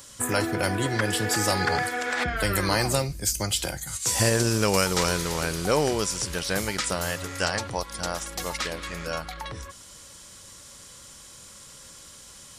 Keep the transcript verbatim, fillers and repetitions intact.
vielleicht mit einem lieben Menschen zusammen wohnt. Denn gemeinsam ist man stärker. Hallo, hallo, hallo, hallo. Es ist wieder Sternwege-Zeit, dein Podcast über Sternkinder.